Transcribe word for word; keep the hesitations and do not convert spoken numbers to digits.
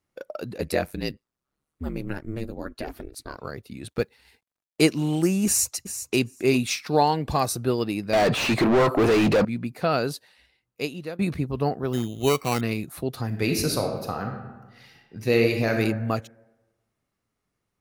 a, a definite, I mean, not, maybe the word definite is not right to use, but at least a, a strong possibility that she could work with A E W, because A E W people don't really work on a full-time basis all the time. They have a much